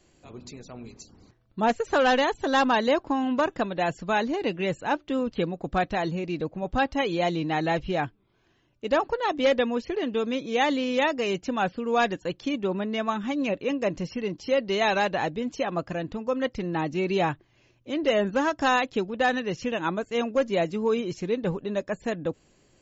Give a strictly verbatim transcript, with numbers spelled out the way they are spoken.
abincin ya samu ya ci. Masu saurari assalamu alaikum barkamu da asuba, alheri Grace Abdu ke muku fata alheri da kuma fata iyali na lafiya. Idan kuna biye da mu shirin domin iyali ya gayyaci masu ruwa da tsaki domin neman hanyar inganta shirin ciyar da yara da abinci a makarantun gwamnatin Najeriya, inda yanzu haka ke gudanar da shirin a matsayin gwaji a jihohi ashirin da hudu na ƙasar da